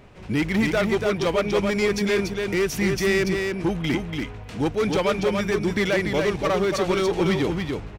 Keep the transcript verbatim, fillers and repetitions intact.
নিগৃহীতার গোপন জবানবন্দি নিয়েছিলেন এসিজেএম হুগলি। গোপন জবানবন্দিতে দুটি লাইন বদল করা হয়েছে বলেও অভিযোগ।